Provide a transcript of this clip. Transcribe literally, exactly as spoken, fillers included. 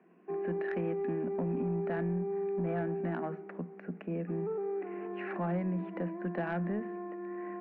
zu treten, um ihm dann mehr und mehr Ausdruck zu geben. Ich freue mich, dass du da bist.